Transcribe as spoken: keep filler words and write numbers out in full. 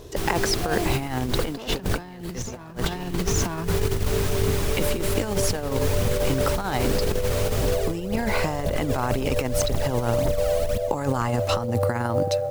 expert hand in shifting your physiology. If you feel so inclined, lean your head and body against a pillow or lie upon the ground.